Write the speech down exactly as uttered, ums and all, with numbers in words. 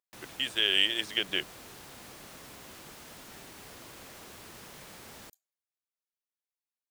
He's a, he's a good dude.